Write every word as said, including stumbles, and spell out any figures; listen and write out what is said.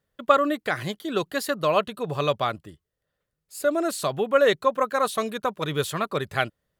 ବୁଝିପାରୁନି କାହିଁକି ଲୋକେ ସେ ଦଳଟିକୁ ଭଲ ପାଆନ୍ତି। ସେମାନେ ସବୁବେଳେ ଏକ ପ୍ରକାର ସଙ୍ଗୀତ ପରିବେଷଣ କରିଥାନ୍ତି।